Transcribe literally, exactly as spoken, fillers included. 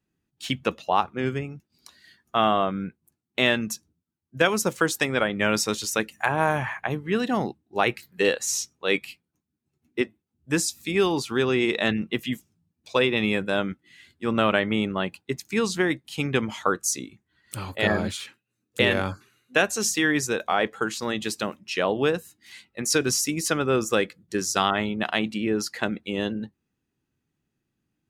keep the plot moving. Um, and that was the first thing that I noticed. I was just like, ah, I really don't like this. Like it, this feels really, and if you've played any of them, you'll know what I mean. Like it feels very Kingdom Heartsy. Oh gosh. And, and yeah. that's a series that I personally just don't gel with. And so to see some of those like design ideas come in